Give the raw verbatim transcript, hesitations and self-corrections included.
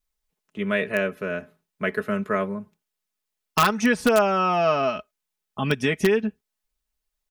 You might have a microphone problem. I'm just, uh, I'm addicted.